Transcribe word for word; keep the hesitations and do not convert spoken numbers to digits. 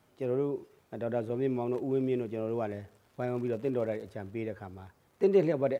ကျွန်တော်တို့ဒေါက်တာဇော်မြင့်မောင်တို့ဦးဝင်းမြင့်တို့ကျွန်တော်တို့ကလည်းဝိုင်းဝန်းပြီးတော့တင့်တော်တဲ့အကြံပေးတဲ့ခါမှာတင့်တက်လျက်ပတ်တဲ့